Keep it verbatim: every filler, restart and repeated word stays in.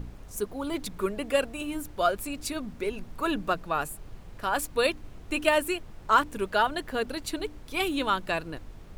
स्कूलच गुंडगर्दी hinge policy छ बिल्कुल बकवास, खास पॉइंट तिक्याज़ अत रुकावनः खतरु छुनः केंह यिवान करनः।